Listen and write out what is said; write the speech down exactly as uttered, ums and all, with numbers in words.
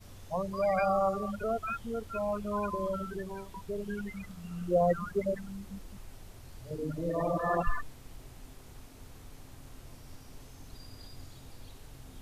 യാചിക്കണം.